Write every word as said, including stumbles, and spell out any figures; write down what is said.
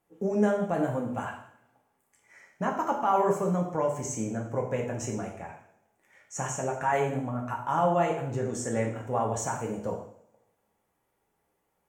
Unang panahon pa. Napaka-powerful ng prophecy ng propetang si Micah. Sasalakayin ng mga kaaway ang Jerusalem at wawasakin ito.